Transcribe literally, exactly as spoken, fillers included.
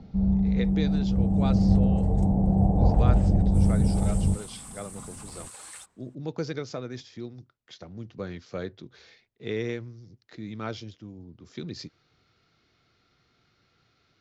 é apenas ou quase só os debates entre os vários jurados para chegar a uma conclusão. Uma coisa engraçada deste filme, que está muito bem feito, é que imagens do, do filme, e sim,